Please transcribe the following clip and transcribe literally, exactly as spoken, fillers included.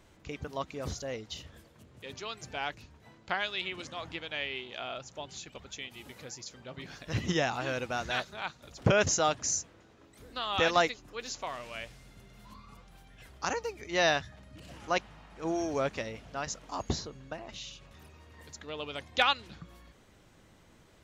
Keeping Lockie off stage. Yeah, Jordan's back. Apparently he was not given a uh, sponsorship opportunity because he's from W A. Yeah, I heard about that. Perth sucks. No, They're I like, think we're just far away. I don't think, yeah. Like, ooh, okay. Nice up smash. It's Gorilla with a gun.